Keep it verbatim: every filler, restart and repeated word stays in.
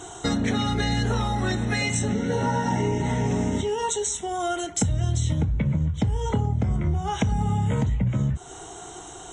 Coming home with me tonight. You just want attention.